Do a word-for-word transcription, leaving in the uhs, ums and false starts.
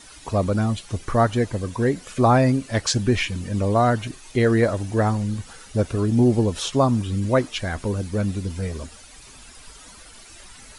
Club announced the project of a great flying exhibition in the large area of ground that the removal of slums in Whitechapel had rendered available.